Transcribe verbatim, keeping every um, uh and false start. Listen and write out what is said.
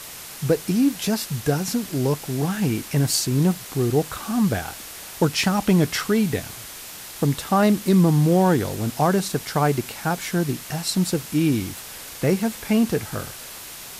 But Eve just doesn't look right in a scene of brutal combat, or chopping a tree down. From time immemorial, when artists have tried to capture the essence of Eve, they have painted her